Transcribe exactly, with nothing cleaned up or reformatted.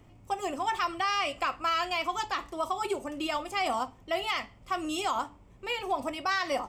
คนอื่นเขาก็ทำได้กลับมาไงเขาก็ตัดตัวเขาก็อยู่คนเดียวไม่ใช่เหรอแล้วเนี่ยทำงี้เหรอไม่เป็นห่วงคนในบ้านเลยเหรอ